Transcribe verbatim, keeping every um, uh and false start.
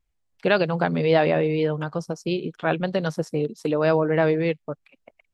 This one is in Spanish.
Creo que nunca en mi vida había vivido una cosa así y realmente no sé si, si lo voy a volver a vivir porque